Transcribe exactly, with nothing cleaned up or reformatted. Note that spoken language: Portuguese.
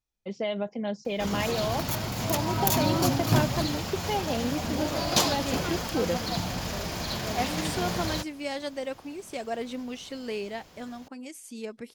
reserva financeira maior, como também você passa muito perrengue se você não tiver essa estrutura. Essa sua fama de viajadeira eu conhecia, agora de mochileira eu não conhecia, porque